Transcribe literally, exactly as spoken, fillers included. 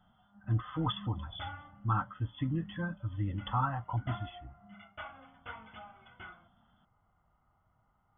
and forcefulness mark the signature of the entire composition.